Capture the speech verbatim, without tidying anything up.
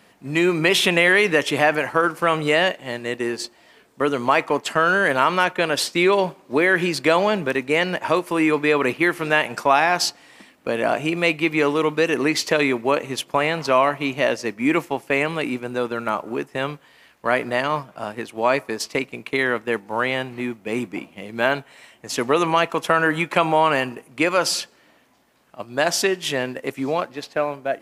new missionary that you haven't heard from yet, and it is Brother Michael Turner, and I'm not going to steal where he's going, but again, hopefully you'll be able to hear from that in class. But uh, he may give you a little bit, at least tell you what his plans are. He has a beautiful family, even though they're not with him right now. Uh, his wife is taking care of their brand new baby. Amen. And so, Brother Michael Turner, you come on and give us a message. And if you want, just tell them about